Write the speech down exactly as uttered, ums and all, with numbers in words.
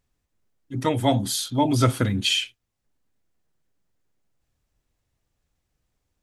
Então vamos, vamos à frente.